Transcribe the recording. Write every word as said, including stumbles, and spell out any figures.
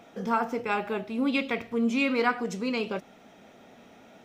सिद्धार्थ से प्यार करती हूँ, ये टटपुंजी है मेरा, कुछ भी नहीं कर